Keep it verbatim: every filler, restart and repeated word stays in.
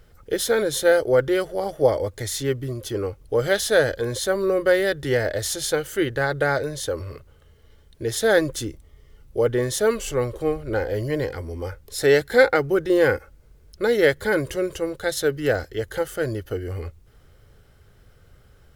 Esiane sɛ wɔde hoahoa ɔkɛseɛ bi nti no, wɔhwɛ sɛ nsɛm no bɛyɛ deɛ ɛsesa firi daadaa nsɛm ho. Ne saa nti, wɔde nsɛm soronko na ɛnwene amoma. Sɛ yɛka abodin a, na yɛka ntontom kasa bi a yɛka fa nnipa bi ho.